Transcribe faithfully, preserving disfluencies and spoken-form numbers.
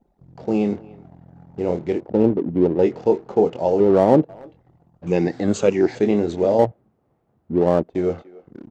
clean, you know, get it clean, but you do a light coat, coat all the way around. And then the inside of your fitting as well, you want to